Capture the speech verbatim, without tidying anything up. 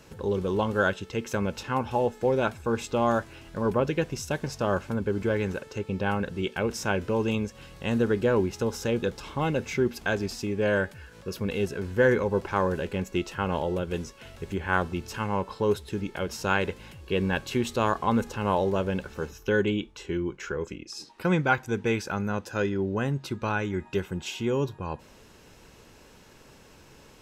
a little bit longer as she takes down the Town Hall for that first star, and we're about to get the second star from the baby dragons taking down the outside buildings. And there we go, we still saved a ton of troops as you see there. This one is very overpowered against the Town Hall elevens. If you have the Town Hall close to the outside, getting that two star on the Town Hall eleven for thirty-two trophies. Coming back to the base, I'll now tell you when to buy your different shields while